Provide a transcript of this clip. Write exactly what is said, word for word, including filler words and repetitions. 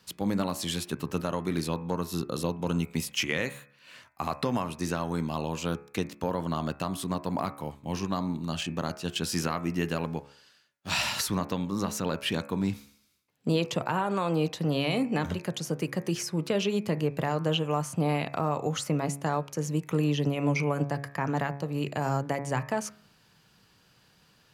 Spomínala si, že ste to teda robili s, odbor, s odborníkmi z Čiech a to ma vždy zaujímalo, že keď porovnáme, tam sú na tom ako? Môžu nám naši bratia Česi závidieť, alebo sú na tom zase lepšie ako my? Niečo áno, niečo nie. Napríklad, čo sa týka tých súťaží, tak je pravda, že vlastne uh, už si mestá a obce zvykli, že nemôžu len tak kamarátovi uh, dať zákaz.